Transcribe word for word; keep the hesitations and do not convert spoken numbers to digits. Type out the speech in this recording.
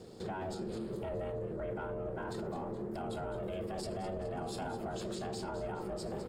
Guys, and then we rebound with the basketball. Those are on the defensive end, and they'll set up for success on the offensive end.